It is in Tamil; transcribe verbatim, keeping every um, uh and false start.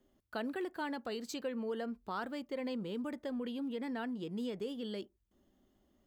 கண்களுக்கான பயிற்சிகள் மூலம் பார்வைத்திறனை மேம்படுத்த முடியும் என நான் எண்ணியதே இல்லை.